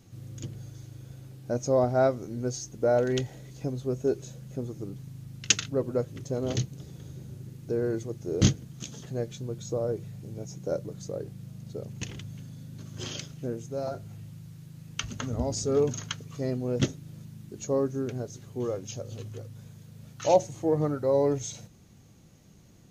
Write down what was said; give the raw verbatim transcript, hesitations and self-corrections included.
That's all I have. And this is the battery. Comes with it. Comes with the rubber duck antenna. There's what the connection looks like, and that's what that looks like. So there's that. And then also it came with the charger and has the cord I just had hooked up. All for four hundred dollars.